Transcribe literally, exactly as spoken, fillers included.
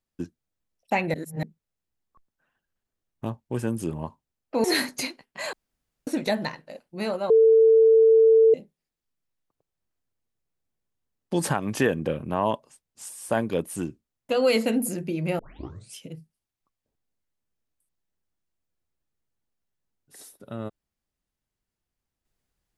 三个字啊？卫生纸吗？不是，是比较难的，没有那种不常见的，然后三个字，跟卫生纸比没有钱。呃。